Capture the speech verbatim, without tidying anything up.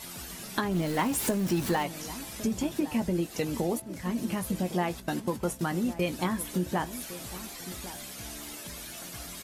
Eine Leistung, die bleibt. Die Techniker belegt im großen Krankenkassenvergleich von Focus Money den ersten Platz.